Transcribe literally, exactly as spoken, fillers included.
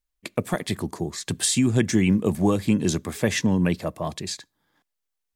a practical course to pursue her dream of working as a professional makeup artist.